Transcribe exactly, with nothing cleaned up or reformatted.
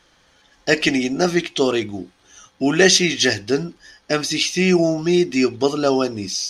Akken yenna Victor Hugo: ulac iǧehden am tikti iwumi i d-yewweḍ lawan-is.